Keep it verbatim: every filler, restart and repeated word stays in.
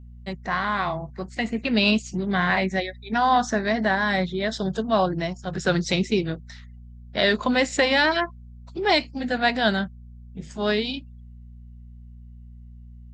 e tal, tudo sem sentimentos e tudo mais. Aí eu fiquei, nossa, é verdade. E eu sou muito mole, né? Sou uma pessoa muito sensível. E aí eu comecei a comer comida vegana. E foi